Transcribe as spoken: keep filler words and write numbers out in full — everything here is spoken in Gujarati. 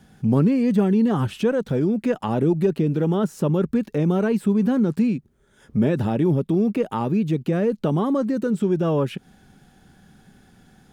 મને એ જાણીને આશ્ચર્ય થયું કે આરોગ્ય કેન્દ્રમાં સમર્પિત એમ આર આઈ સુવિધા નથી. મેં ધાર્યું હતું કે આવી જગ્યાએ તમામ અદ્યતન સુવિધાઓ હશે.